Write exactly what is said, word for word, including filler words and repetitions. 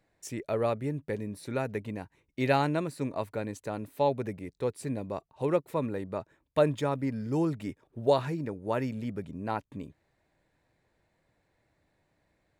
ꯁꯤ Arabian ꯄꯦꯅꯤꯟꯁꯨꯂꯥꯗꯒꯤꯅ Iran ꯑꯃꯁꯨꯡ ꯑꯐꯒꯥꯅꯤꯁꯇꯥꯟ ꯐꯥꯎꯕꯗꯒꯤ ꯇꯣꯠꯁꯤꯟꯅꯕ ꯍꯧꯔꯛꯐꯝ ꯂꯩꯕ ꯄꯟꯖꯥꯕꯤ ꯂꯣꯜꯒꯤ ꯋꯥꯍꯩꯅ ꯋꯥꯔꯤ ꯂꯤꯕꯒꯤ ꯅꯥꯠꯅꯤ꯫